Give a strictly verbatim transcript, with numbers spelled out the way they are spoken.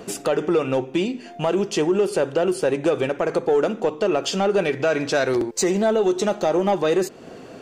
కడుపులో నొప్పి మరియు చెవుల్లో శబ్దాలు సరిగ్గా వినపడకపోవడం కొత్త లక్షణాలుగా నిర్ధారించారు. చైనాలో వచ్చిన కరోనా వైరస్